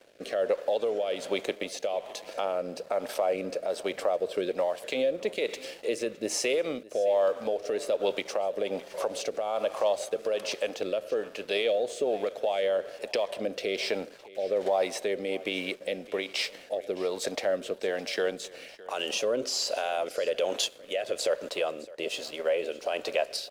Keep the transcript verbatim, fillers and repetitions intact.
card. Otherwise, we could be stopped and, and fined as we travel through the north. Can you indicate, is it the same for motorists that will be travelling from Strabane across the bridge into Lifford? Do they also require documentation? Otherwise, they may be in breach of the rules in terms of their insurance. On insurance, uh, I'm afraid I don't yet have certainty on the issues that you raise. I'm trying to get